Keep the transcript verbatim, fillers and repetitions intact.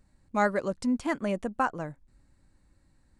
Margaret looked intently at the butler.